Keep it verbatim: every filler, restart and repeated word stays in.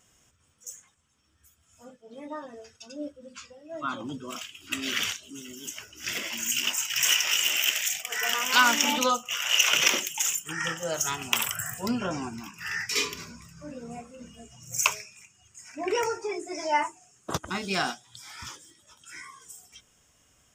ஆ குடிச்சுக்கோ குடிச்சிட்டு வரலாம் கொண்டுறோம் ஐடியா